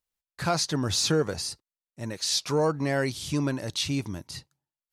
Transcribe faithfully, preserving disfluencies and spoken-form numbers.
customer service, and extraordinary human achievement.